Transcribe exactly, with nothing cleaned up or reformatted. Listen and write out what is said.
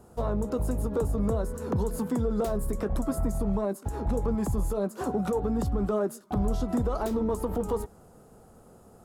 Und das Singen wär so nice. Rollst so viele Lines, Dicker, du bist nicht so meins. Glaube nicht so seins und glaube nicht mein Reiz. Du nuschst dir da ein und machst davon was